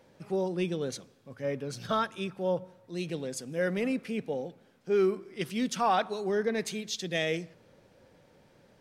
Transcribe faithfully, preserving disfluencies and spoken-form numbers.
equal legalism, okay? Does not equal legalism. There are many people who, if you taught what we're going to teach today,